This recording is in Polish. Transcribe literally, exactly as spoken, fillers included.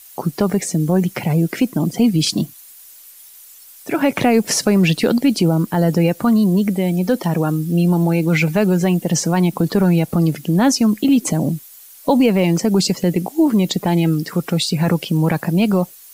kultowych symboli kraju kwitnącej wiśni. Trochę krajów w swoim życiu odwiedziłam, ale do Japonii nigdy nie dotarłam, mimo mojego żywego zainteresowania kulturą Japonii w gimnazjum i liceum. Objawiającego się wtedy głównie czytaniem twórczości Haruki Murakamiego